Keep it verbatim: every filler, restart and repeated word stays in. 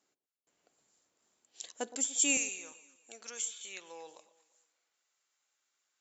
отпусти ее не грусти лола